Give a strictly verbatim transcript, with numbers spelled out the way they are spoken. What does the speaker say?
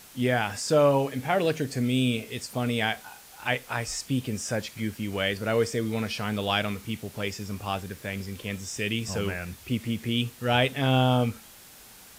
Yeah. So Empowered Electric, to me, it's funny. I, I, I speak in such goofy ways, but I always say we want to shine the light on the people, places, and positive things in Kansas City. So oh, man. P P P, right? Um,